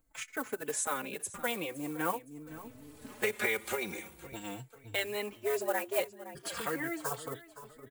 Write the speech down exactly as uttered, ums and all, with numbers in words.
extra for the Dasani. It's premium, you know? They pay a premium. Mm-hmm. And then here's what I get. It's hard to